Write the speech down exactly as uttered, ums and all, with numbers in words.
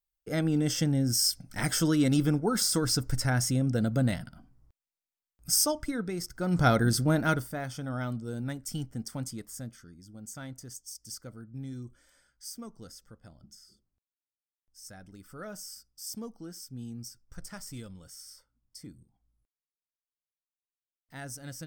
Ammunition is actually an even worse source of potassium than a banana. Saltpeter-based gunpowders went out of fashion around the nineteenth and twentieth centuries when scientists discovered new, smokeless propellants. Sadly for us, smokeless means potassiumless, too. As an essential